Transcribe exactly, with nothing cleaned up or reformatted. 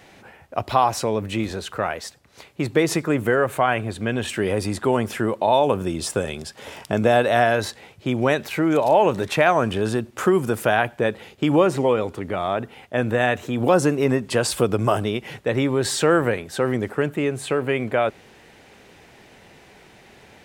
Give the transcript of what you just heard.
apostle of Jesus Christ. He's basically verifying his ministry as he's going through all of these things. And that as he went through all of the challenges, it proved the fact that he was loyal to God and that he wasn't in it just for the money, that he was serving, serving the Corinthians, serving God.